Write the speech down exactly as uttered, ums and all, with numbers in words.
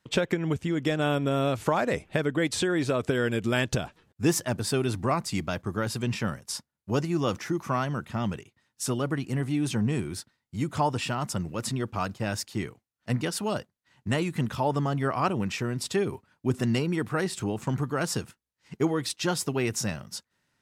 Check in with you again on uh, Friday. Have a great series out there in Atlanta. This episode is brought to you by Progressive Insurance. Whether you love true crime or comedy, celebrity interviews or news, you call the shots on what's in your podcast queue. And guess what? Now you can call them on your auto insurance too with the Name Your Price tool from Progressive. It works just the way it sounds.